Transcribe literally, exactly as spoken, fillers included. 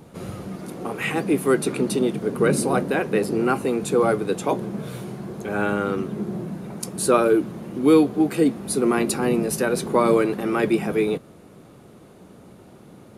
I'm happy for it to continue to progress like that. There's nothing too over the top. Um, so we'll, we'll keep sort of maintaining the status quo and, and maybe having